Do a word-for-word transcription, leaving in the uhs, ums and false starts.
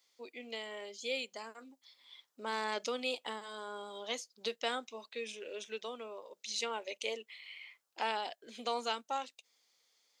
où une euh, vieille dame m'a donné un reste de pain pour que je, je le donne aux, aux pigeons avec elle euh, dans un parc.